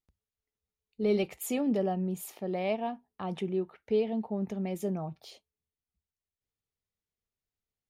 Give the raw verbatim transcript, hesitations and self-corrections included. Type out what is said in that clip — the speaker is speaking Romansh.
L'elecziun dalla miss Falera ha giu liug pér encunter mesanotg.